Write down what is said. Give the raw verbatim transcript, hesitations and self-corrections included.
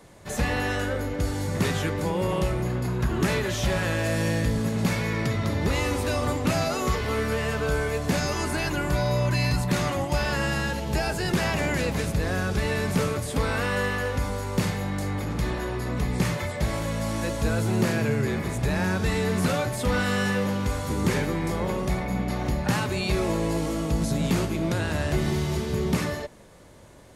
Doesn't matter if it's diamonds or twine. Forevermore, I'll be yours and you'll be mine.